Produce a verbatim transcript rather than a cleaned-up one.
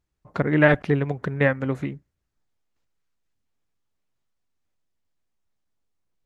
فكر ايه الاكل اللي ممكن نعمله فيه.